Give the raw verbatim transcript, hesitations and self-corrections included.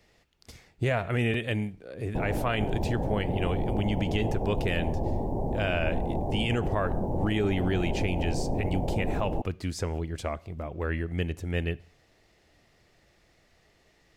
Yeah, I mean, and I find, to your point, you know, when you begin to bookend, uh, the inner part really, really changes, and you can't help but do some of what you're talking about, where you're minute to minute.